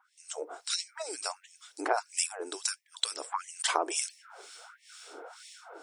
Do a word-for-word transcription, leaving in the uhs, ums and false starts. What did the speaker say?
从他的命运当中，你看每个人都在不断的发生差别。